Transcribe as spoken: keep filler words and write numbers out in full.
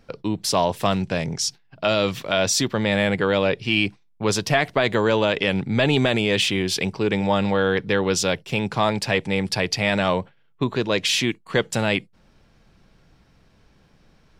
oops, all fun things of uh, Superman and a gorilla. He was attacked by a gorilla in many, many issues, including one where there was a King Kong type named Titano who could like shoot kryptonite